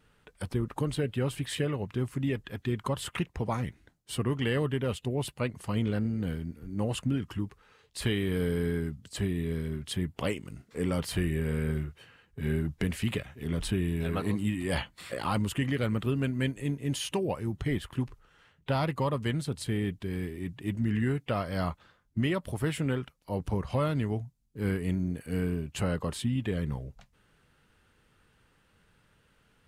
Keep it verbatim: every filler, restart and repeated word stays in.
Altså, det er jo grund til, at de også fik Schellerup. Det er jo fordi, at, at det er et godt skridt på vejen. Så du ikke laver det der store spring fra en eller anden øh, norsk middelklub til, øh, til, øh, til Bremen, eller til øh, øh, Benfica, eller til øh, en, ja, ej, måske ikke lige Real Madrid, men, men en, en stor europæisk klub. Der er det godt at vende sig til et, et, et miljø, der er mere professionelt og på et højere niveau, øh, end, øh, tør jeg godt sige, det er i Norge.